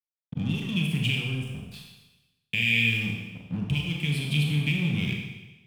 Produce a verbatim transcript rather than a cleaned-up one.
I'm looking at for generations, and Republicans have just been dealing with it.